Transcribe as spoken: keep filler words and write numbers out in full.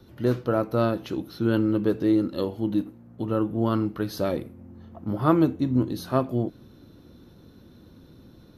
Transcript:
Shklet për ata që u kthyen në betejën e Uhudit, u larguan prej saj. Muhammed ibn Ishaku